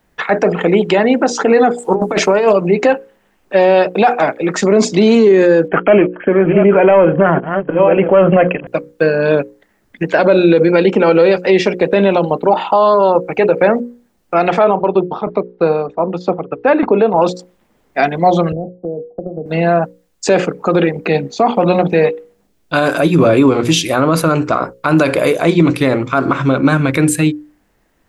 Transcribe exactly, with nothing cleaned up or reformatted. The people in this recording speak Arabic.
حتى في الخليج يعني، بس خلينا في اوروبا شويه وامريكا. آه لا الاكسبيرينس دي آه، بتختلف. الاكسبيرينس دي بيبقى لها وزنها، ها اللي هو بيبقى ليك وزنك كده. طب آه، بتتقبل، بيبقى ليك الاولويه في اي شركه تانية لما تروحها، فكده فاهم. فانا فعلا برضو بخطط آه، في امر السفر ده، بتاعي كلنا اصلا يعني. معظم الناس بتخطط ان هي تسافر بقدر الامكان، صح ولا انا بتهيألي؟ آه ايوه ايوه، مفيش يعني مثلا انت عندك اي اي مكان مهما مهما كان سيء